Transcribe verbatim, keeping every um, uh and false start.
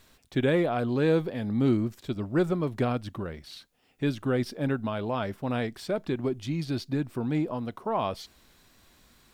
Today I live and move to the rhythm of God's grace. His grace entered my life when I accepted what Jesus did for me on the cross.